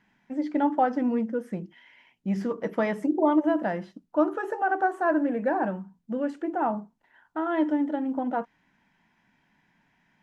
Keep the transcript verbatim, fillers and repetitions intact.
Coisas que não fogem muito assim. Isso foi há cinco anos atrás. Quando foi semana passada, me ligaram do hospital. Ah, eu estou entrando em contato